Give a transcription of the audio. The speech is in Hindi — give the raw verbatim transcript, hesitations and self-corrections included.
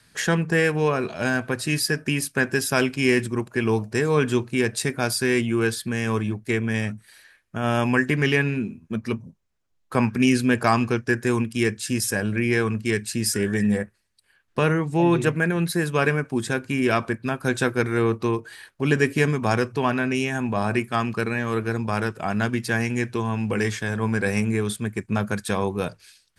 सक्षम थे वो पच्चीस से तीस पैंतीस साल की एज ग्रुप के लोग थे, और जो कि अच्छे खासे यूएस में और यूके में मल्टी मिलियन मतलब कंपनीज में काम करते थे। उनकी अच्छी सैलरी है, उनकी अच्छी सेविंग है। पर वो हाँ जी। जब मैंने उनसे इस बारे में पूछा कि आप इतना खर्चा कर रहे हो, तो बोले देखिए हमें भारत तो आना नहीं है, हम बाहर ही काम कर रहे हैं, और अगर हम भारत आना भी चाहेंगे तो हम बड़े शहरों में रहेंगे, उसमें कितना खर्चा होगा।